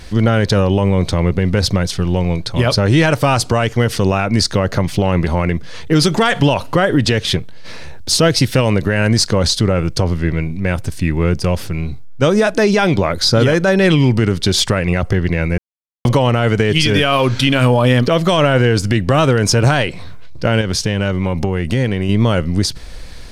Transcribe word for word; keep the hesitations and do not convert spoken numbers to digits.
We've known each other a long, long time. We've been best mates for a long, long time. Yep. So he had a fast break and went for the layup, and this guy come flying behind him. It was a great block, great rejection. Stokesy fell on the ground, and this guy stood over the top of him and mouthed a few words off. And they're, yeah, they're young blokes, so yep. they, they need a little bit of just straightening up every now and then. I've gone over there you to... You did the old, do you know who I am? I've gone over there as the big brother and said, hey, don't ever stand over my boy again. And he might have whispered...